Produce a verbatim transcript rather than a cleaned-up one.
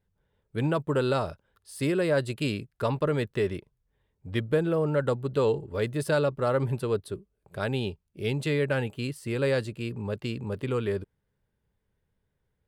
విన్నప్పుడల్లా శీలయాజికి కంపరం ఎత్తేది దిబ్బెంలో ఉన్న డబ్బుతో వైద్యశాల ప్రారంభించవచ్చు కాని ఏం చెయ్యటానికీ శీలయాజికి మతి మతిలో లేదు.